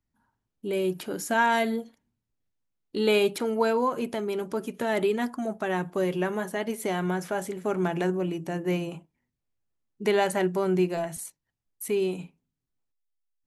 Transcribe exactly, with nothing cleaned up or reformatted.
Le echo sal, le echo un huevo y también un poquito de harina como para poderla amasar y sea más fácil formar las bolitas de, de las albóndigas. Sí.